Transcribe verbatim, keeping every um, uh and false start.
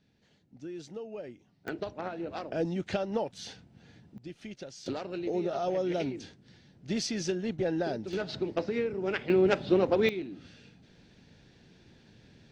There is no way, and you cannot defeat us on our land. This is a Libyan land.